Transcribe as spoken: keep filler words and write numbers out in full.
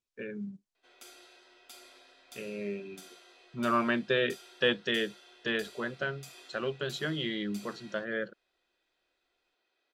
Eh, eh, normalmente te, te, te descuentan salud, pensión y un porcentaje de